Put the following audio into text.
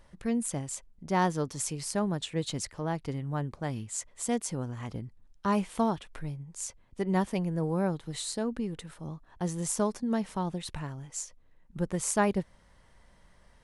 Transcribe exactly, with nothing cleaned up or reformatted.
The princess, dazzled to see so much riches collected in one place, said to Aladdin, "I thought, Prince, that nothing in the world was so beautiful as the Sultan my father's palace, but the sight of